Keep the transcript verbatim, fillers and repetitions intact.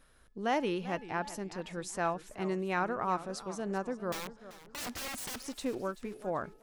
Letty had absented herself, and in the outer office was another girl who had done substitute work before.